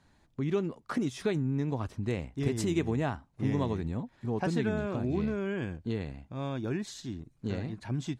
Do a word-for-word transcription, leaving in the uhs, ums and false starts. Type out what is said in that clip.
뭐 이런 큰 이슈가 있는 것 같은데 예, 대체 이게 뭐냐 궁금하거든요. 예. 이거 어떤 사실은 얘기입니까? 오늘 예. 어, 열 시 예. 잠시